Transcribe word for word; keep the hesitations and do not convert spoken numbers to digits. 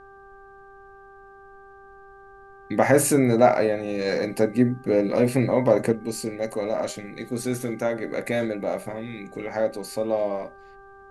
بحس ان لا، يعني انت تجيب الايفون او بعد كده تبص الماك ولا لا، عشان الايكو سيستم بتاعك يبقى كامل بقى، فاهم؟ كل حاجه توصلها